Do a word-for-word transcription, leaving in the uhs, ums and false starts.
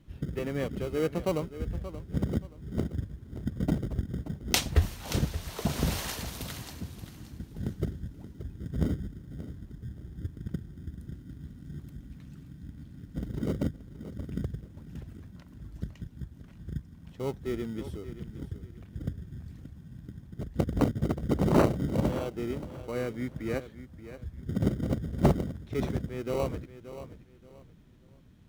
deneme yapacağız. Evet, atalım. Evet, atalım. Çok derin bir su. Bayağı derin, bayağı büyük bir yer. Keşfetmeye devam edip